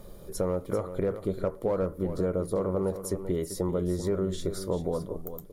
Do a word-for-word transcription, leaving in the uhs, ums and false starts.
на трех крепких опорах в виде разорванных цепей, символизирующих свободу.